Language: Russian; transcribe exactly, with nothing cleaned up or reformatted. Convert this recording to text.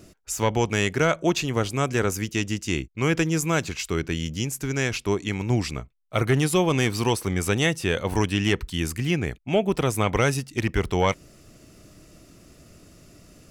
Свободная игра очень важна для развития детей, но это не значит, что это единственное, что им нужно. Организованные взрослыми занятия, вроде лепки из глины, могут разнообразить репертуар.